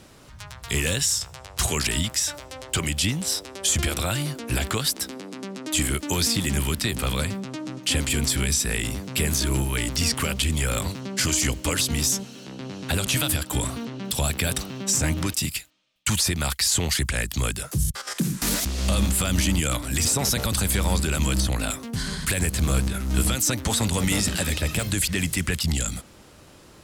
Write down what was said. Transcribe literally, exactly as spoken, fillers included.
Hélas, Projet X, Tommy Jeans, Superdry, Lacoste. Tu veux aussi les nouveautés, pas vrai? Champions U S A, Kenzo et D-Squared Junior, chaussures Paul Smith. Alors tu vas faire quoi? trois, quatre, cinq boutiques. Toutes ces marques sont chez Planète Mode. Hommes, femmes, juniors, les cent cinquante références de la mode sont là. Planète Mode, vingt-cinq pour cent de remise avec la carte de fidélité Platinium.